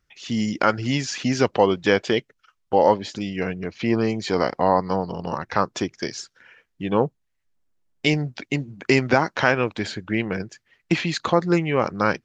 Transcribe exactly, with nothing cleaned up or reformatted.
he and he's he's apologetic, but obviously you're in your feelings. You're like, oh no, no, no, I can't take this. You know, in in in that kind of disagreement, if he's cuddling you at night,